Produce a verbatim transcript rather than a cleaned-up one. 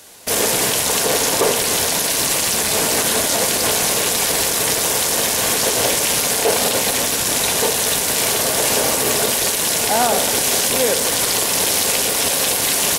Oh, shoot.